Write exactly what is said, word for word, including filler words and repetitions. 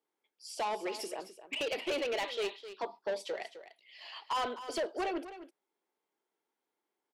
solve racism, right? If anything, it actually helped bolster it. Um, so what I would, what I would